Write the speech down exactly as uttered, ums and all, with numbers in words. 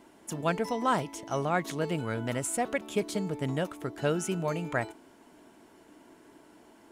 It's a wonderful light, a large living room, and a separate kitchen with a nook for cozy morning breakfast.